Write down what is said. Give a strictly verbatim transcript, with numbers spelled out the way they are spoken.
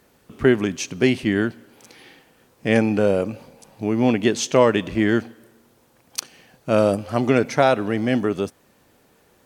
a privilege to be here, and uh, we want to get started here. Uh, I'm going to try to remember the